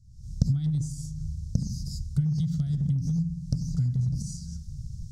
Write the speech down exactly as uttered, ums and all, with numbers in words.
minus twenty-five into twenty-six.